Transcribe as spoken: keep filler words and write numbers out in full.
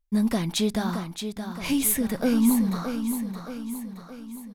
能感知到黑色的噩梦吗？